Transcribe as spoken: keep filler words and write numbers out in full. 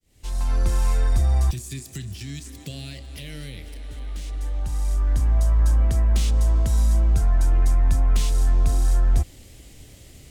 This is produced by Eric.